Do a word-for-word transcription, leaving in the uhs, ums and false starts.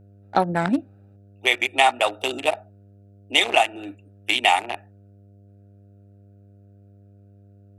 Ông nói, về Việt Nam đầu tư đó, nếu là người tị nạn đó,